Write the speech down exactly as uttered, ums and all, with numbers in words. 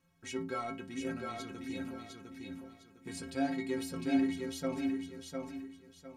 worship God to be enemies of the people. His attack against the leaders, against the leaders,